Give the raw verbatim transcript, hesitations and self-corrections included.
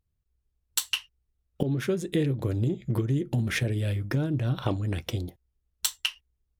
Omushozi Elgon guri omu sharo ya Uganda hamwe na Kenya.